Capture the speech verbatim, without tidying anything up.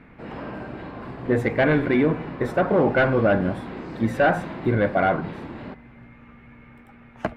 De secar el río está provocando daños, quizás irreparables.